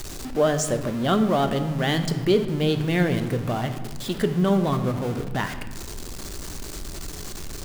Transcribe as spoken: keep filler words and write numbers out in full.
was that when young Robin ran to bid Maid Marian goodbye, he could no longer hold it back.